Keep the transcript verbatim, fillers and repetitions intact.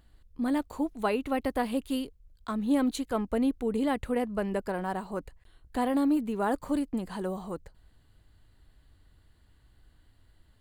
मला खूप वाईट वाटत आहे की आम्ही आमची कंपनी पुढील आठवड्यात बंद करणार आहोत, कारण आम्ही दिवाळखोरीत निघालो आहोत.